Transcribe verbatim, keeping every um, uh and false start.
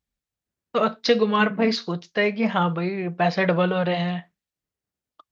तो अक्षय कुमार भाई सोचता है कि हाँ भाई पैसे डबल हो रहे हैं।